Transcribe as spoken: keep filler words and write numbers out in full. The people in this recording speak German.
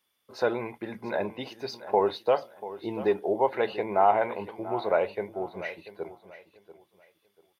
Wurzeln bilden ein dichtes Polster in den oberflächennahen und humusreichen Bodenschichten.